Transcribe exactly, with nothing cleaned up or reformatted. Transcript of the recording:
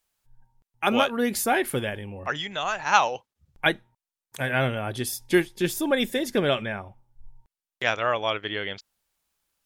I'm what? not really excited for that anymore. Are you not? How? I, I, I don't know. I just there's there's so many things coming out now. Yeah, there are a lot of video games.